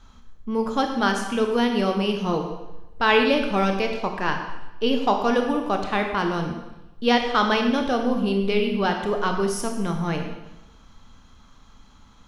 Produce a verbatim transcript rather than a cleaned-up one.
মুখত মাস্ক লগোৱা নিয়মেই হওক, পাৰিলে ঘৰতে থকা, এই সকলোবোৰ কথাৰ পালন ইয়াত সামান্যতমো হীন ডেঢ়ি হোৱাটো আৱশ্যক নহয়।